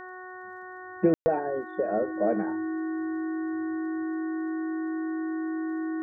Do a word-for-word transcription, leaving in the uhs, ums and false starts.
tương lai sẽ ở cõi nào.